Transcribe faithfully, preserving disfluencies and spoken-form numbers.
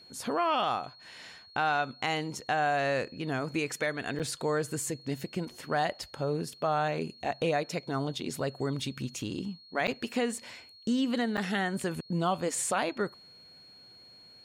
Hurrah! Um, and, uh, you know, the experiment underscores the significant threat posed by uh, A I technologies like WormGPT, right? Because even in the hands of novice cyber